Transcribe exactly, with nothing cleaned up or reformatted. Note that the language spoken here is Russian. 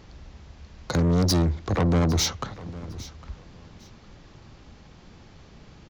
комедии про бабушек